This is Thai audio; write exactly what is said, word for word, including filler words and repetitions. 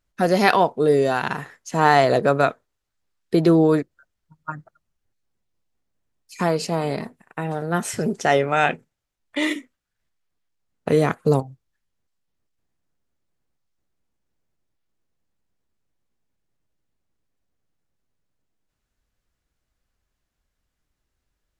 เขาจะให้ออกเรือใช่แล้วก็แบบไปดูใช่ใช่อ่าน่าสนใจมากอยากลอง